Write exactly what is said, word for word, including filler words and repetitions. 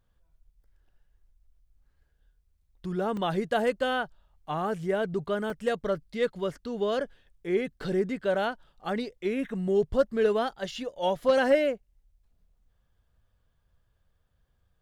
तुला माहीत आहे का, आज या दुकानातल्या प्रत्येक वस्तूवर एक खरेदी करा आणि एक मोफत मिळवा अशी ऑफर आहे?